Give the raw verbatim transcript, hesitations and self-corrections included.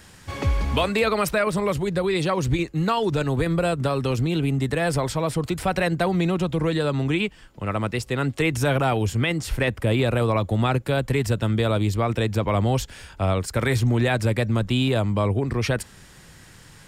Bon dia, com esteu? Són les vuit d'avui, dijous nou de novembre del dos mil vint-i-tres. El sol ha sortit fa trenta-un minuts a Torroella de Montgrí, on ara mateix tenen tretze graus. Menys fred que ahir arreu de la comarca, tretze també a la Bisbal, tretze a Palamós. Els carrers mullats aquest matí amb alguns ruixats.